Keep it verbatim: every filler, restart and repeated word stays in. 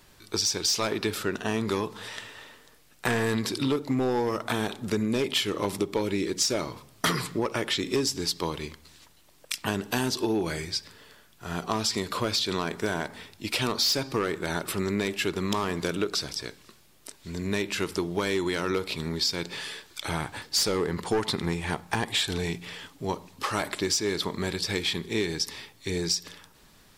as I said, a slightly different angle, and look more at the nature of the body itself. What actually is this body? And as always, uh, asking a question like that, you cannot separate that from the nature of the mind that looks at it, and the nature of the way we are looking. We said uh, so importantly how actually what practice is, what meditation is, is